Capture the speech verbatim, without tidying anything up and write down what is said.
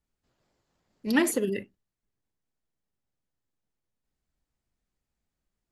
Ouais, c'est vrai.